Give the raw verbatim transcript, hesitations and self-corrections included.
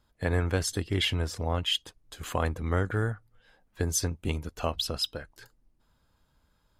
An investigation is launched to find the murderer, Vincent being the top suspect.